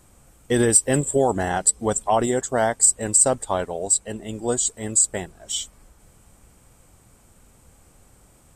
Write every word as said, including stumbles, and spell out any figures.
It is in format with audio tracks and subtitles in English and Spanish.